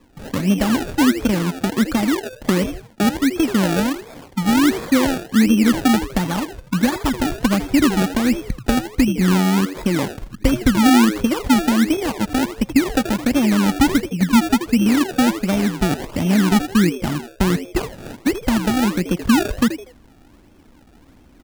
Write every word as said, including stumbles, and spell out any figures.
На домашнем устройстве у Карины кость очень тяжелая. Ей все не разрешили вставать. Я пока в квартиру влетаю в толстый длинный чулок. Толстый длинный чулок на самом деле просто книжка, которую она напишет к десятилетию своей дочери. Она нарисует там поезд. И вставляет эту книжку.